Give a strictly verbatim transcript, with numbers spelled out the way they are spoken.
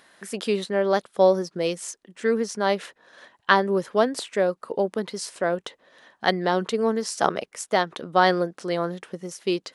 executioner let fall his mace, drew his knife, and with one stroke opened his throat, and mounting on his stomach, stamped violently on it with his feet.